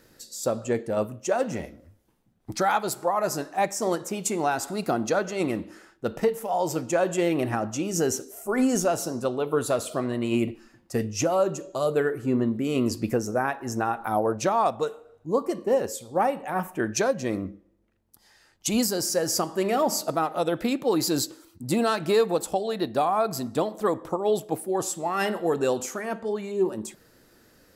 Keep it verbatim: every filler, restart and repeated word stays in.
subject of judging. Travis brought us an excellent teaching last week on judging and the pitfalls of judging and how Jesus frees us and delivers us from the need to judge other human beings because that is not our job. But look at this, right after judging, Jesus says something else about other people. He says, do not give what's holy to dogs and don't throw pearls before swine or they'll trample you and